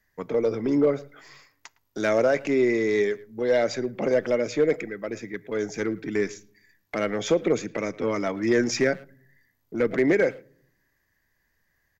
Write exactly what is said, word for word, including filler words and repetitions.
como todos los domingos. La verdad es que voy a hacer un par de aclaraciones que me parece que pueden ser útiles para nosotros y para toda la audiencia. Lo primero,